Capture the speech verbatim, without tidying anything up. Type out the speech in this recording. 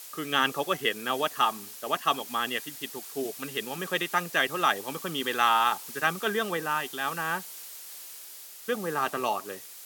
คืองานเขาก็เห็นนะว่าทำแต่ว่าทำออกมาเนี่ยผิดผิดถูกถูกมันเห็นว่าไม่ค่อยได้ตั้งใจเท่าไหร่เพราะไม่ค่อยมีเวลาสุดท้ายมันก็เรื่องเวลาอีกแล้วนะเรื่องเวลาตลอดเลย